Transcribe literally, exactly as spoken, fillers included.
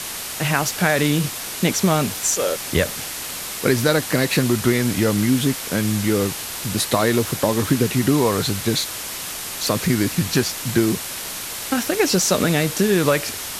a house party next month. So yeah. But is there a connection between your music and your the style of photography that you do, or is it just something that you just do? I think it's just something I do. Like